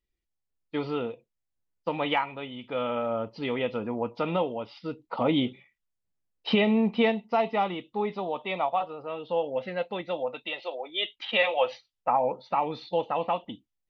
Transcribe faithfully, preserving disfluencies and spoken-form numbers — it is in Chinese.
就是这么样的一个自由业者，就我真的我是可以天天在家里对着我电脑，或者是说我现在对着我的电视，我一天我少少说少少底